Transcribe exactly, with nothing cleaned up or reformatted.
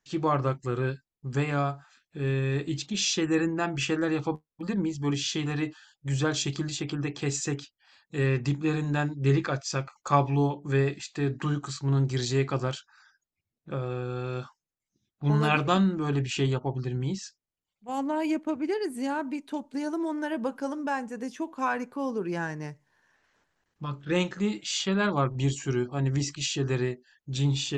içki bardakları veya e, içki şişelerinden bir şeyler yapabilir miyiz? Böyle şişeleri güzel şekilli şekilde kessek, e, diplerinden delik açsak, kablo ve işte duyu kısmının gireceği kadar e, Olabilir. bunlardan böyle bir şey yapabilir miyiz? Vallahi yapabiliriz ya. Bir toplayalım onlara bakalım, bence de çok harika olur yani. Bak renkli şişeler var bir sürü. Hani viski şişeleri, cin şişeleri.